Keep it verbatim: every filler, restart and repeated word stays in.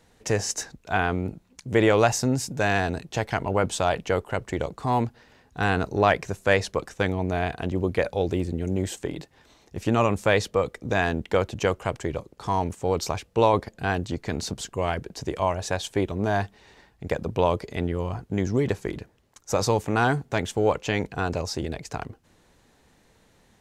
latest um, video lessons, then check out my website, joe crabtree dot com, and like the Facebook thing on there, and you will get all these in your news feed. If you're not on Facebook, then go to joe crabtree dot com forward slash blog, and you can subscribe to the R S S feed on there and get the blog in your newsreader feed. So that's all for now. Thanks for watching, and I'll see you next time.